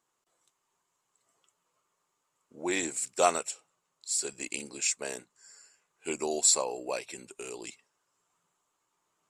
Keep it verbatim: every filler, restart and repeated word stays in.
"We've done it," said the Englishman, who had also awakened early.